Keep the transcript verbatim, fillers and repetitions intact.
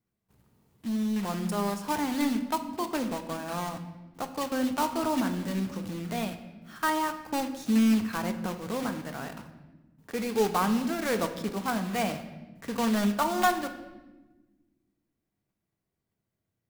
음, 먼저 설에는 떡국을 먹어요. 떡국은 떡으로 만든 국인데 하얗고 긴 가래떡으로 만들어요. 그리고 만두를 넣기도 하는데 그거는 떡만두